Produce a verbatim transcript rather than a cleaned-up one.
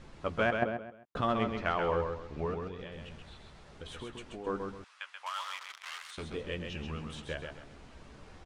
a back conning tower were the engines, a switchboard, and finally the engine room stack.